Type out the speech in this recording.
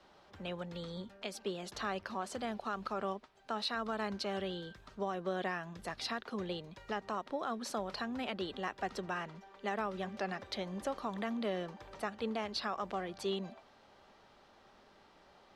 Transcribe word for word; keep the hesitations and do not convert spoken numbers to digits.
ในวันนี้ เอส บี เอส ไทยขอแสดงความเคารพต่อชาววารันเจรีวอยเวอรังจากชาติคูลินและต่อผู้อาวุโสทั้งในอดีตและปัจจุบันและเรายังตระหนักถึงเจ้าของดั้งเดิมจากดินแดนชาวอบอริจิน